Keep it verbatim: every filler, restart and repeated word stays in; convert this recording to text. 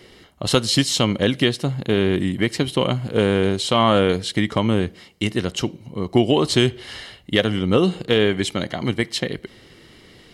Og så til sidst, som alle gæster øh, i Vægttabshistorier, øh, så øh, skal de komme med et eller to øh, gode råd til jer, der lytter med, øh, hvis man er i gang med et vægttab.